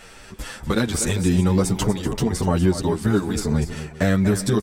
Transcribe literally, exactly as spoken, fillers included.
But that just ended, you know, less than twenty or twenty some odd years ago, very recently, and they're still